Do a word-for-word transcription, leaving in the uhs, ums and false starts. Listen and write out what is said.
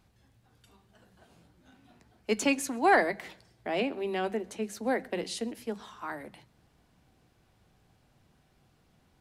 It takes work, right? We know that it takes work, but it shouldn't feel hard.